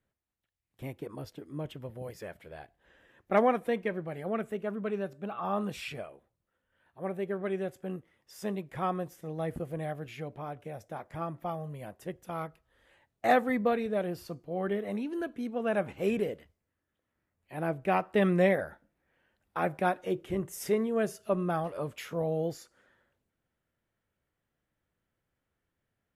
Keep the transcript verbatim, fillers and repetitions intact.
Can't get much, much of a voice after that. But I want to thank everybody. I want to thank everybody that's been on the show. I want to thank everybody that's been sending comments to the Life of an Average Joe podcast dot com, following me on TikTok. Everybody that has supported, and even the people that have hated. And I've got them there. I've got a continuous amount of trolls